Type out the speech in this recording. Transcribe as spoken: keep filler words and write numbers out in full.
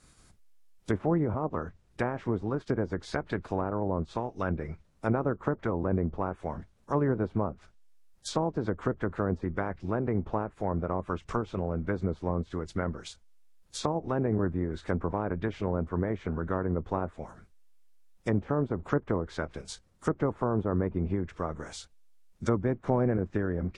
Before you holler, Dash was listed as accepted collateral on Salt Lending, another crypto lending platform, earlier this month. Salt is a cryptocurrency-backed lending platform that offers personal and business loans to its members. Salt Lending Reviews can provide additional information regarding the platform. In terms of crypto acceptance, crypto firms are making huge progress. Though Bitcoin and Ethereum